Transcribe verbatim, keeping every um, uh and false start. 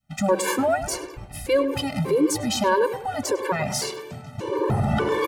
George Floyd, filmpje wint speciale Pulitzerprijs.